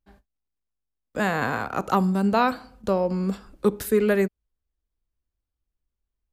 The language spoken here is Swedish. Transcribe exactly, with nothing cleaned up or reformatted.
eh, att använda. De uppfyller inte